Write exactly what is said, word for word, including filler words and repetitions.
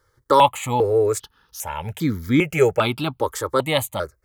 Talk show host सामकी वीट येवपा इतले पक्षपाती आसतात.